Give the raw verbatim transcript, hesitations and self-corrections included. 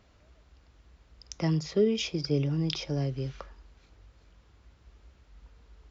танцующий зеленый человечек